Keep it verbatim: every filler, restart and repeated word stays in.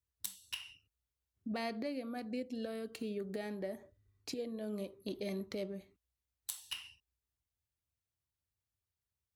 Bar ndege madit loyo ki Uganda tye nonge i Entebbe.